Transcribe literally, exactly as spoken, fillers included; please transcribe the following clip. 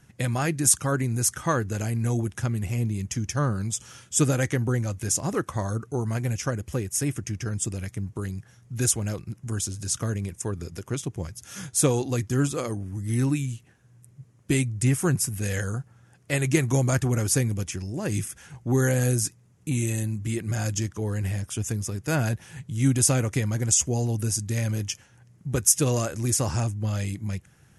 am I discarding this card that I know would come in handy in two turns so that I can bring out this other card, or am I going to try to play it safe for two turns so that I can bring this one out versus discarding it for the, the crystal points? So, like, there's a really big difference there. And again, going back to what I was saying about your life, whereas in, be it Magic or in Hex or things like that, you decide, okay, am I going to swallow this damage, but still uh, at least I'll have my, my